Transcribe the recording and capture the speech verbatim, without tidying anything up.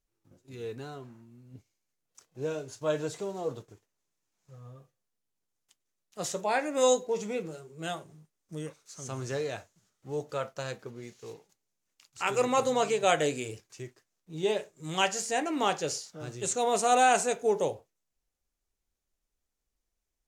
ये ना स्पाइडर्स क्यों ना और तो और स्पाइडर में वो कुछ भी मैं मुझे समझा गया, वो काटता है कभी तो अगर मधुमक्खी काटेगी, ठीक, ये माचिस है ना माचिस, हाँ इसका मसाला ऐसे कूटो,